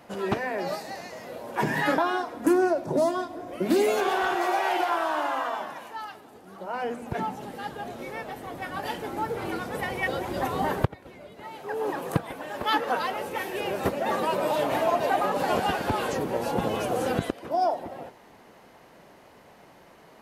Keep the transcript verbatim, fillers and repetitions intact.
Yes. un, deux, trois, vive la Rueda! Nice. Bon.